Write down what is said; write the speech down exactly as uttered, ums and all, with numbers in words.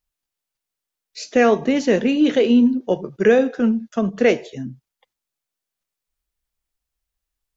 Stel dizze rige yn op breuken fan tredjin.